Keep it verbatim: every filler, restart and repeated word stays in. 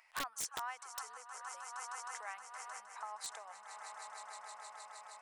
Hans eyed it deliberately, drank and passed on.